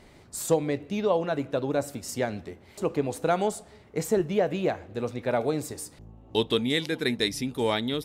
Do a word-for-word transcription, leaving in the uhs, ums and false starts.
sometido a una dictadura asfixiante. Lo que mostramos es el día a día de los nicaragüenses. Otoniel, de treinta y cinco años,